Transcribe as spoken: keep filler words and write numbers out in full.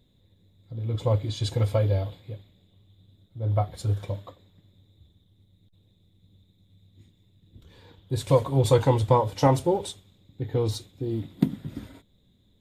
and it looks like it's just going to fade out. Yeah. And then back to the clock. This clock also comes apart for transport because the